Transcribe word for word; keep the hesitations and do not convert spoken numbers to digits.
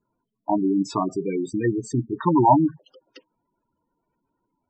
on the inside of those. And they will simply come along